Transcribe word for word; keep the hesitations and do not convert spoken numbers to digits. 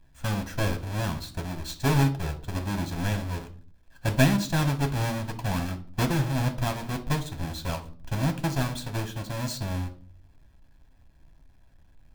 found Trev announced that he was still equal to the duties of manhood, advanced out of the door of the corner, whither he had probably posted himself to make his observations on the scene.